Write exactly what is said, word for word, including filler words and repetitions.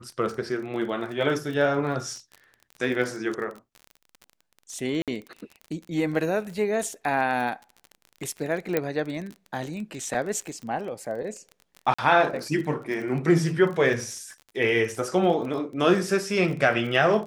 pero es que sí es muy buena. Yo la he visto ya unas seis veces, yo creo. Sí, y, y en verdad llegas a esperar que le vaya bien a alguien que sabes que es malo, ¿sabes? Ajá, sí, porque en un principio, pues, eh, estás como, no, no dices si encariñado,